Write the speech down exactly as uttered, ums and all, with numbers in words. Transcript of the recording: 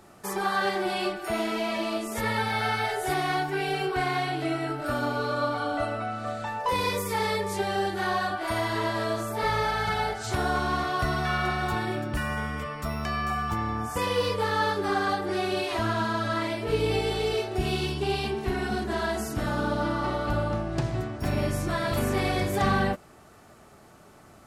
Smiling faces everywhere you go. Listen to the bells that chime. See the lovely ivy peeking through the snow. Christmas is our